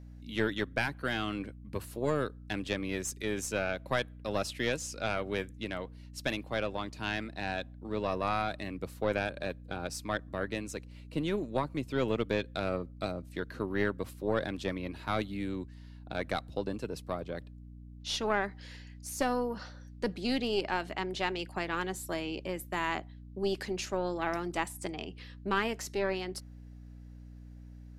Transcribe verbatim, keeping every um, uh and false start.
your your background before MGEMI is is uh, quite illustrious, uh, with you know spending quite a long time at Rue La La, and before that at uh, Smart Bargains. Like, can you walk me through a little bit of, of your career before MGEMI and how you uh, got pulled into this project? Sure. So the beauty of MGEMI, quite honestly, is that we control our own destiny. My experience